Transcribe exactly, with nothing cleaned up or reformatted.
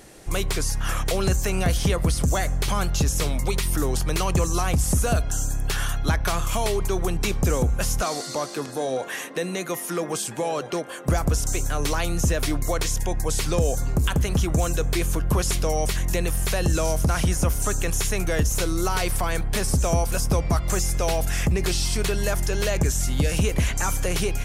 Makers, only thing I hear is whack punches and weak flows. Man, all your lines suck. Like a hoe doing deep throw. Let's start with bucket raw. The nigga flow was raw, dope. Rapper spitting lines, every word he spoke was law. I think he won the beef with Christoph, then it fell off. Now he's a freaking singer, it's a life, I am pissed off. Let's talk about Christoph. Niggas should've left a legacy, a hit after hit.